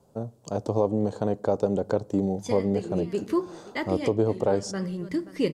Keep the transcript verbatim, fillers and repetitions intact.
A je to hlavní mechanik K T M Dakar týmu, hlavní mechanik. Vĩnh Phúc đã thi hành Toby Price bằng hình thức khiển